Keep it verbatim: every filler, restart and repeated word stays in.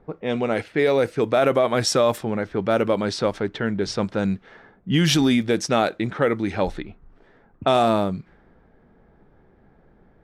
And when I fail, I feel bad about myself. And when I feel bad about myself, I turn to something usually that's not incredibly healthy. Um,